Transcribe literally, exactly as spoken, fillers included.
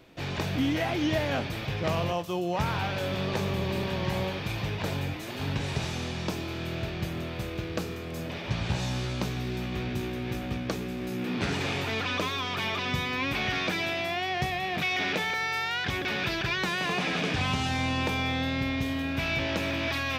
Yeah, yeah, Call of the Wild.